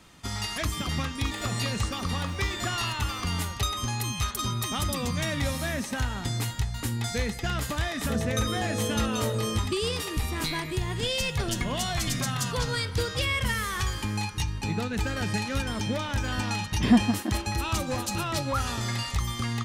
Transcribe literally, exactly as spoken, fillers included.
Esas palmitas y esas palmitas. Vamos, don Helio Mesa. Destapa esa cerveza. Bien zapateaditos. Oiga. Como en tu tierra. ¿Y dónde está la señora Juana? Agua, agua.